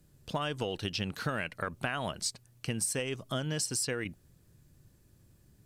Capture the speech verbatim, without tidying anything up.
Supply voltage and current are balanced, can save unnecessary